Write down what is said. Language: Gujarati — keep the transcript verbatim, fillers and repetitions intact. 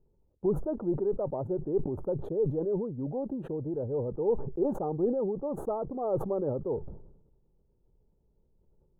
પુસ્તક વિક્રેતા પાસે તે પુસ્તક છે જેને હું યુગોથી શોધી રહ્યો હતો એ સાંભળીને હું તો સાતમા આસમાને હતો.